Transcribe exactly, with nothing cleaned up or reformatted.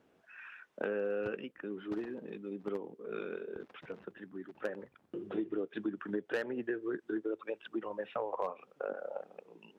uh, e que o júri deliberou, uh, portanto, atribuir o prémio, deliberou atribuir o primeiro prémio e deliberou também atribuir uma menção honrosa. Uh,